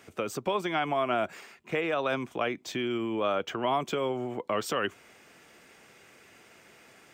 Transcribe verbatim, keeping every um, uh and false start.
Supposing I'm on a K L M flight to uh, Toronto, or sorry,